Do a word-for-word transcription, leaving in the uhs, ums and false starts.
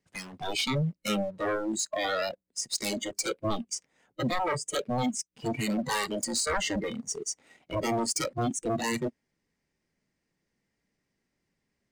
foundation, and those are substantial techniques. But then those techniques can kind of dive into social dances, and then those techniques can dive into